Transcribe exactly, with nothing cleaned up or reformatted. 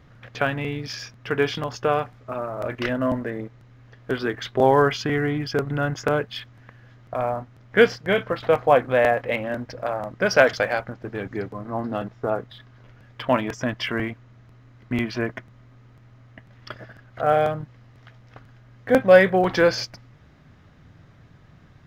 Chinese traditional stuff. Uh, again, on the there's the Explorer series of Nonesuch. Uh, good, good for stuff like that. And uh, this actually happens to be a good one on Nonesuch. twentieth century music. Um, good label, just